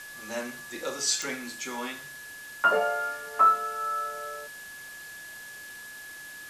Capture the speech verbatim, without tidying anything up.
and then the other strings join.